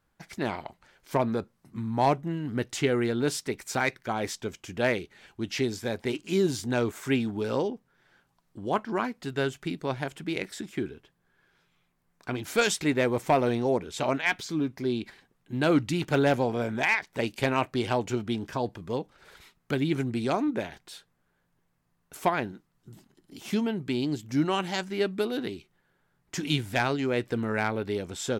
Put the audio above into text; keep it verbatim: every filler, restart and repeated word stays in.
now from the modern materialistic zeitgeist of today, which is that there is no free will, what right did those people have to be executed? I mean, firstly, they were following orders. So on absolutely no deeper level than that, they cannot be held to have been culpable. But even beyond that, fine, human beings do not have the ability to evaluate the morality of a